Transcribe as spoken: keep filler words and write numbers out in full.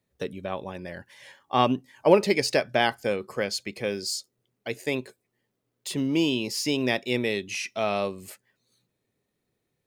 that you've outlined there. Um, I want to take a step back though, Chris, because I think to me, seeing that image of